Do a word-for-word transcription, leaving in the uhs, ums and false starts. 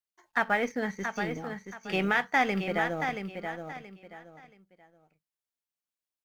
Aparece un asesino, Aparece un asesino que mata al emperador. Que mata al emperador.